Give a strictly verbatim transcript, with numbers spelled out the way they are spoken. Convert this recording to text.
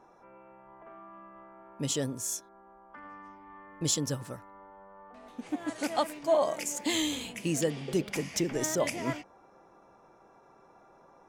Missions. Mission's over. Of course. He's addicted to this song.